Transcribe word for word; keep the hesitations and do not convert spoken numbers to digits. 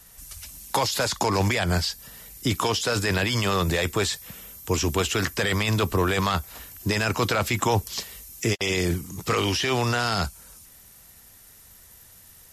costas colombianas y costas de Nariño, donde hay pues por supuesto el tremendo problema de narcotráfico, eh, produce una